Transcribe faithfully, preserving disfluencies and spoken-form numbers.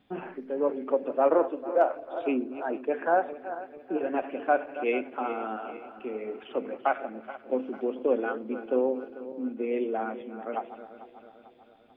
Y controlar rotundidad. Sí, hay quejas y además quejas que, uh, que sobrepasan, por supuesto, el ámbito de las relaciones.